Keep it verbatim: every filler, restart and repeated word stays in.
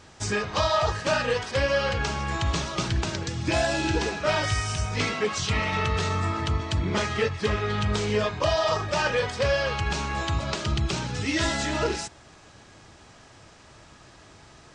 آخر تر دل بستی به چی مگه دنیا باورته یه جور